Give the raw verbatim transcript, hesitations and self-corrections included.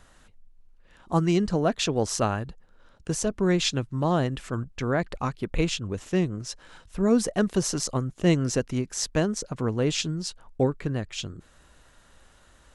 On the intellectual side, the separation of mind from direct occupation with things throws emphasis on things at the expense of relations or connection.